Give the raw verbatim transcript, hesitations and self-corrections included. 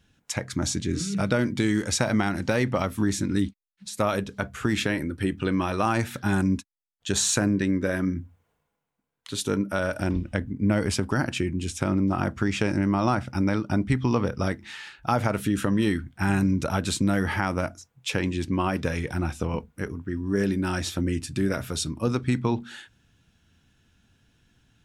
text messages. Mm. I don't do a set amount a day, but I've recently started appreciating the people in my life and just sending them just an, uh, an, a notice of gratitude and just telling them that I appreciate them in my life. And they and people love it. Like I've had a few from you and I just know how that changes my day. And I thought it would be really nice for me to do that for some other people.